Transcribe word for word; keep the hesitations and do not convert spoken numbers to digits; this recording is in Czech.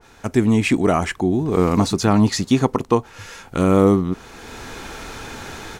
aktivnější urážku na sociálních sítích a proto